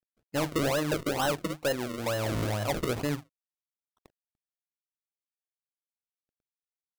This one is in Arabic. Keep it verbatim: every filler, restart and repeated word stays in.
ممكن يقول لك عارف انت القصر فين؟